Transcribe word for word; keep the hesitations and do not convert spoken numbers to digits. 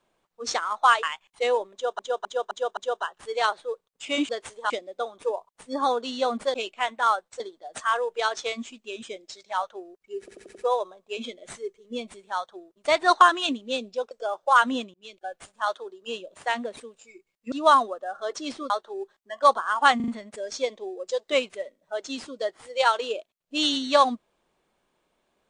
不想要画一排，所以我们就把就把就把就把就把资料数圈的直条选的动作之后，利用这可以看到这里的插入标签去点选直条图。比如说我们点选的是平面直条图，你在这画面里面，你就这个画面里面的直条图里面有三个数据。希望我的合计数条图能够把它换成折线图，我就对准合计数的资料列，利用